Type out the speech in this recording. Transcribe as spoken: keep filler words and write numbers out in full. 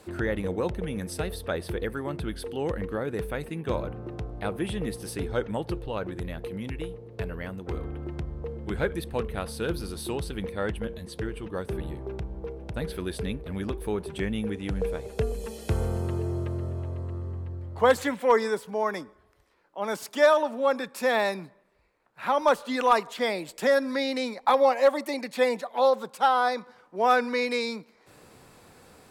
creating a welcoming and safe space for everyone to explore and grow their faith in God. Our vision is to see hope multiplied within our community and around the world. We hope this podcast serves as a source of encouragement and spiritual growth for you. Thanks for listening, and we look forward to journeying with you in faith. Question for you this morning. On a scale of one to ten, how much do you like change? ten meaning I want everything to change all the time. one meaning